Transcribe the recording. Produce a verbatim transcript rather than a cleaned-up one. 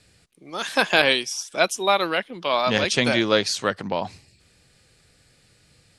Nice. That's a lot of Wrecking Ball. I yeah, like Chengdu that. likes Wrecking Ball.